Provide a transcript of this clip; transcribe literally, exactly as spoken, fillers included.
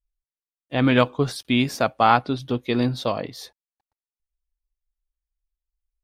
É melhor cuspir sapatos do que lençóis.